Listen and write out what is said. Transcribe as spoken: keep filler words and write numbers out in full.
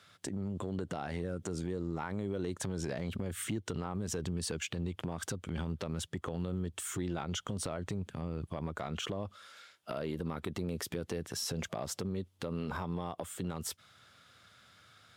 im Grunde daher, dass wir lange überlegt haben, es ist eigentlich mein vierter Name, seit ich mich selbstständig gemacht habe. Wir haben damals begonnen mit Free Lunch Consulting, da waren wir ganz schlau. Äh, jeder Marketing-Experte hätte seinen Spaß damit. Dann haben wir auf Finanz